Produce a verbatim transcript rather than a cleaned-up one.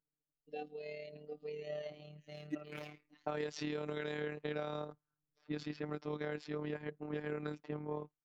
Nunca fue, nunca fue idea de Einstein, boludo. Había sido, no querer, era, sí o sí, siempre tuvo que haber sido un viajero, un viajero en el tiempo.